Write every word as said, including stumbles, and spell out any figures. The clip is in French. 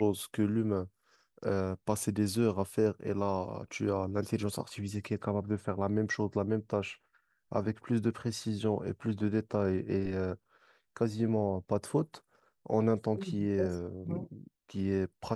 chose que l'humain euh, passait des heures à faire, et là, tu as l'intelligence artificielle qui est capable de faire la même chose, la même tâche, avec plus de précision et plus de détails et euh, quasiment pas de faute, en un temps qui est, euh, qui est